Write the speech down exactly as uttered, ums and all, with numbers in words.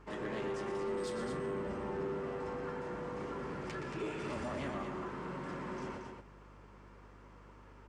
Grenades in this room. No more ammo.